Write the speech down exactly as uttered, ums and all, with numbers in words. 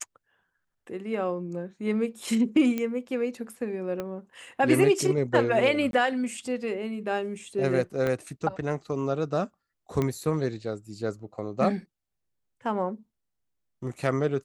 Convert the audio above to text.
Deli ya onlar. Yemek yemek yemeyi çok seviyorlar ama. Ya bizim Yemek için yemeye tabii en bayılıyorlar. ideal müşteri, en ideal müşteri. Evet, evet, fitoplanktonlara da komisyon vereceğiz diyeceğiz bu konuda. Tamam. Mükemmel